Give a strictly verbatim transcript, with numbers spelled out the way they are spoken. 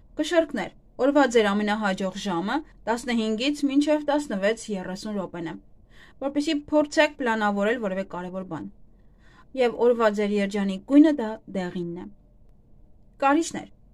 Կշեռքներ, օրվա ձեր ամենահաջող ժամը տասնհինգից մինչև տասնվեց երեսուն րոպեն է, որպեսզի փորձեք պլանավորել որևէ կարևոր բան։ Եվ օրվա ձեր երջանիկ գույնը դա դեղինն է։ Կարիճներ,